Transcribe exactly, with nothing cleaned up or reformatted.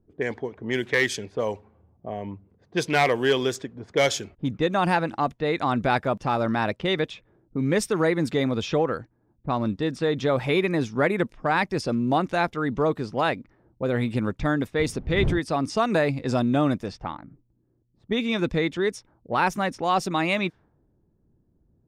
standpoint, communication. So um, just not a realistic discussion. He did not have an update on backup Tyler Matakevich, who missed the Ravens game with a shoulder. Tomlin did say Joe Haden is ready to practice a month after he broke his leg. Whether he can return to face the Patriots on Sunday is unknown at this time. Speaking of the Patriots, last night's loss in Miami